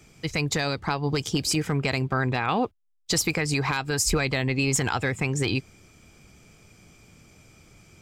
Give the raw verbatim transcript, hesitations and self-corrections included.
I think, Joe, it probably keeps you from getting burned out just because you have those two identities and other things that you